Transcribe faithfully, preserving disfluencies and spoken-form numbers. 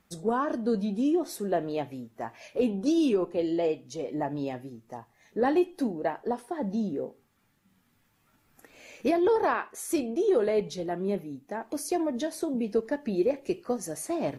sguardo di Dio sulla mia vita, è Dio che legge la mia vita, la lettura la fa Dio. E allora, se Dio legge la mia vita, possiamo già subito capire a che cosa serve